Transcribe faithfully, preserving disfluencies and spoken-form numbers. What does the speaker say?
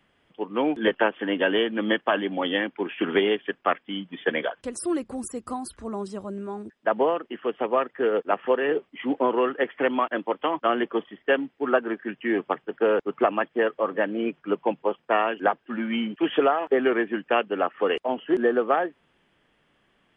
Pour nous, l'État sénégalais ne met pas les moyens pour surveiller cette partie du Sénégal. Quelles sont les conséquences pour l'environnement? D'abord, il faut savoir que la forêt joue un rôle extrêmement important dans l'écosystème pour l'agriculture parce que toute la matière organique, le compostage, la pluie, tout cela est le résultat de la forêt. Ensuite, l'élevage